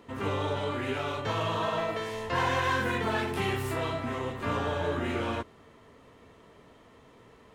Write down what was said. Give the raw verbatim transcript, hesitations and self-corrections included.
Glory above, everybody give from your glory above.